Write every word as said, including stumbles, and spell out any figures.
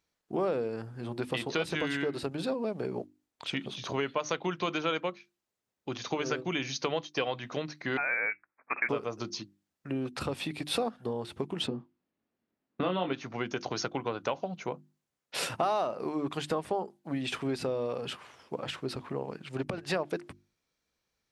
Ouais, ils ont des Et façons toi, assez particulières de tu, s'amuser, ouais, mais bon, tu, chacun son tu trouvais pas ça cool, toi, déjà à l'époque? Ou tu trouvais ça Euh, cool et justement, tu t'es rendu compte que ouais, ta tasse de thé. le trafic et tout ça? Non, c'est pas cool ça. Non, non, mais tu pouvais peut-être trouver ça cool quand t'étais enfant, tu vois. Ah, euh, quand j'étais enfant, oui, je trouvais ça, je, ouais, je trouvais ça cool en vrai. Je voulais pas le dire en fait